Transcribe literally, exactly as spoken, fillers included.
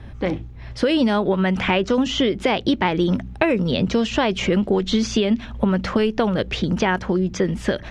对。所以呢，我们台中市在一百零二年就率全国之先，我们推动了平价托育政策。